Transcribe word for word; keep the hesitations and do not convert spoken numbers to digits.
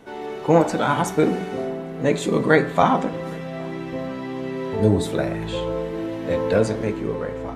Going to the hospital makes you a great father. Newsflash, that doesn't make you a great father.